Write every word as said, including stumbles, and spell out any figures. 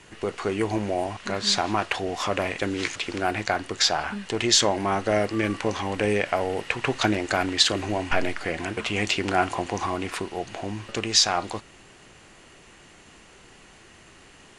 เปิดเผยอยู่ห้องหมอก็สามารถโทรเข้าได้จะมีทีมงานให้การปรึกษาตัวที่สองมาก็แม่นพวกเฮาได้เอาทุกๆแขนงการมีส่วนร่วมภายในแขวงนั้นไปที่ให้ทีมงานของพวกเฮานี่ฝึกอบรมตัวที่สามก็